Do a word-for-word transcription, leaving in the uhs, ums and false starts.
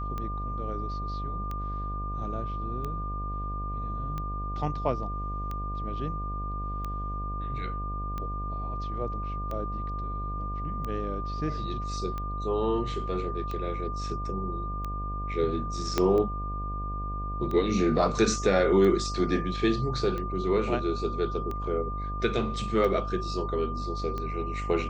Premier compte de réseaux sociaux à l'âge de trente-trois ans. T'imagines? Ok. Bon, alors tu vois, donc je suis pas addict euh, non plus, mais euh, tu sais, Ouais, il y si a tu... dix-sept ans, je sais pas, j'avais quel âge à dix-sept ans? euh, J'avais dix ans. Donc, ouais, j'ai- bah, après, c'était à- au, c'était au début de Facebook, ça, du coup, ouais, Ouais, je- ça devait être à peu près, euh, peut-être un petit peu ab- après dix ans, quand même, dix ans, ça faisait jeune, je crois, j'ai